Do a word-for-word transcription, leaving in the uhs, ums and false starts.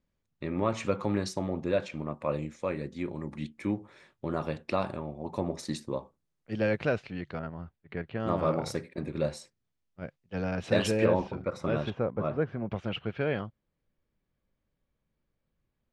Et moi, tu vas comme Nelson Mandela, tu m'en as parlé une fois, il a dit on oublie tout, on arrête là et on recommence l'histoire. Il a la classe, lui, quand même, hein. C'est quelqu'un. Non, vraiment, euh, c'est quelqu'un de glace. Ouais, il a la C'est inspirant sagesse. comme Ouais, c'est personnage. ça. Bah, c'est Ouais. pour ça que c'est mon personnage préféré, hein.